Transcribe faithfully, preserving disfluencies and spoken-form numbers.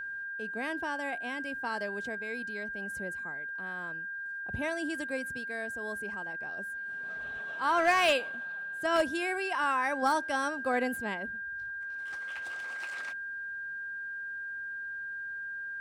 a grandfather and a father, which are very dear things to his heart. Um, apparently he's a great speaker, so we'll see how that goes. All right, so here we are. Welcome, Gordon Smith.